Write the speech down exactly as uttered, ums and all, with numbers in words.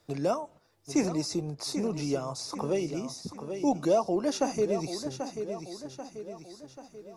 لا تيدليسين تكنولوجيا s teqbaylit ugaɣ ulac aḥiri deg-sent.